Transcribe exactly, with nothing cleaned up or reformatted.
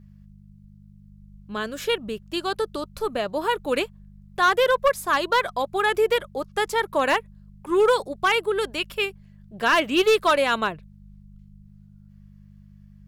মানুষের ব্যক্তিগত তথ্য ব্যবহার করে তাদের ওপর সাইবার অপরাধীদের অত্যাচার করার ক্রুর উপায়গুলো দেখে গা রি রি করে আমার।